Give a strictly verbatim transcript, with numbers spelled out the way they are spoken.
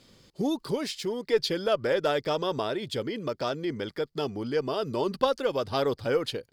હું ખુશ છું કે છેલ્લા બે દાયકામાં મારી જમીન મકાનની મિલકતના મૂલ્યમાં નોંધપાત્ર વધારો થયો છે.